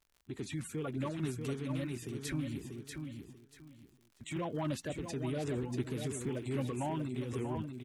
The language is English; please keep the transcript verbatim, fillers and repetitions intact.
because you feel like no one is giving anything to you. To you. But you don't want to step into the other room because you feel like you don't belong in the other room.